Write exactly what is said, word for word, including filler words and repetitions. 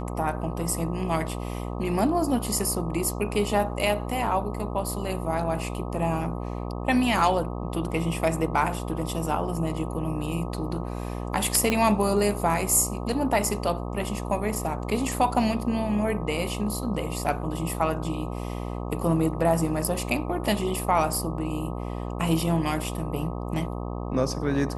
está acontecendo no norte. Me manda umas notícias sobre isso, porque já é até algo que eu posso levar, eu acho que para para minha aula, tudo que a gente faz debate durante as aulas, né, de economia e tudo. Acho que seria uma boa eu levar esse, levantar esse tópico pra gente conversar, porque a gente foca muito no Nordeste e no Sudeste, sabe, quando a gente fala de economia do Brasil, mas eu acho que é importante a gente falar sobre a região Norte também, né? Nossa, acredito